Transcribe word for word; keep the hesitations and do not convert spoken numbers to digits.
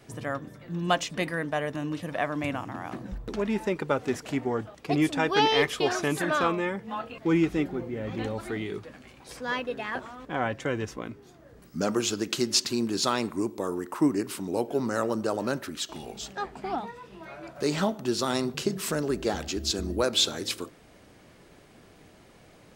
that are much bigger and better than we could have ever made on our own. What do you think about this keyboard? Can it's you type an actual sentence small. on there? What do you think would be ideal for you? Slide it out. All right, try this one. Members of the Kids Team Design Group are recruited from local Maryland elementary schools. Oh, cool. They help design kid-friendly gadgets and websites for